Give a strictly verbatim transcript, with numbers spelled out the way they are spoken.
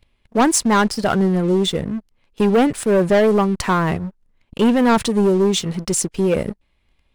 Once mounted on an illusion, he went for a very long time, even after the illusion had disappeared.